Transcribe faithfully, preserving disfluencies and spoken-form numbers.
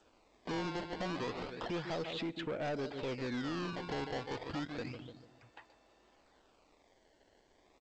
During this Congress, two House seats were added for the new state of Wisconsin.